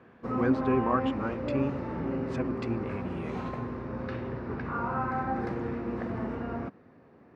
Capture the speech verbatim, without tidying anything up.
Wednesday, March nineteenth, seventeen eighty-eight.